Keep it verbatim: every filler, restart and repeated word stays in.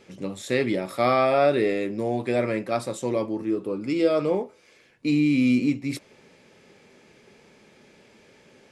pues no sé, viajar, eh, no quedarme en casa solo aburrido todo el día, ¿no? Y, y